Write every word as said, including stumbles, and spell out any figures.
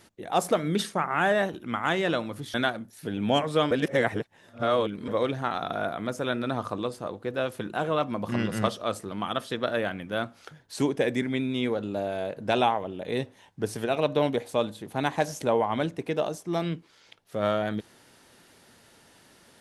اصلا مش فعاله معايا لو ما فيش. انا في المعظم اللي رحله هقول بقولها، آه، مثلا ان انا هخلصها او كده، في الاغلب ما امم. بخلصهاش اصلا. ما اعرفش بقى يعني ده سوء تقدير مني ولا دلع ولا ايه، بس في الاغلب ده ما بيحصلش. فانا حاسس لو عملت كده اصلا ف